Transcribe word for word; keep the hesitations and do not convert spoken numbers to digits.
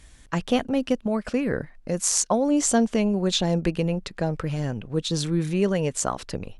I can't make it more clear. It's only something which I am beginning to comprehend, which is revealing itself to me.